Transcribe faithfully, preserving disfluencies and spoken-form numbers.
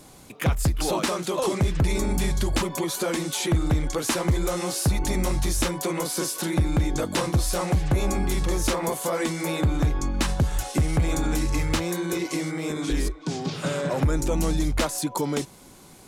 I cazzi tuoi. Soltanto oh. con i dindi tu qui puoi stare in chillin'. Persi a Milano City non ti sentono se strilli. Da quando siamo bimbi pensiamo a fare i milli. I milli, i milli, i milli eh. Aumentano gli incassi come